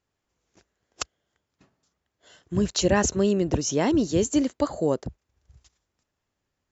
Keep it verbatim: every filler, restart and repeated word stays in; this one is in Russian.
мы вчера с моими друзьями ездили в поход